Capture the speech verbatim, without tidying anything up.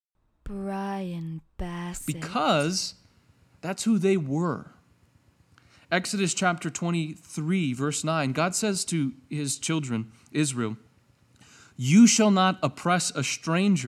Brian Bassett. Because that's who they were. Exodus chapter twenty-three, verse nine, God says to his children, Israel, "You shall not oppress a stranger